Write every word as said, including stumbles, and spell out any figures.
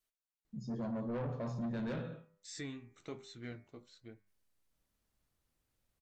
Ou seja, uma dor, faço-me entender? Sim, estou a perceber, estou a perceber.